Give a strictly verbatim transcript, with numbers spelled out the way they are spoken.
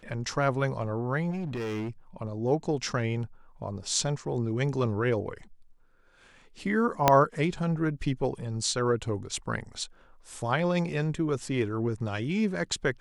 and traveling on a rainy day on a local train on the Central New England Railway. Here are eight hundred people in Saratoga Springs, filing into a theater with naive expectations